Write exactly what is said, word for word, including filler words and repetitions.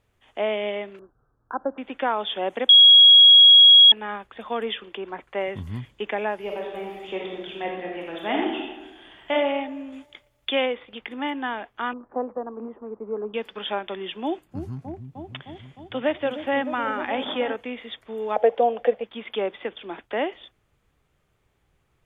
Ε, απαιτητικά όσο έπρεπε, να ξεχωρίσουν και οι μαθητές mm-hmm. οι καλά διαβασμένοι σχέση με τους μέτρια διαβασμένους. Ε, και συγκεκριμένα, αν θέλετε να μιλήσουμε για τη βιολογία του προσανατολισμού, mm-hmm. το δεύτερο θέμα έχει ερωτήσεις που απαιτούν κριτική σκέψη από τους μαθητές.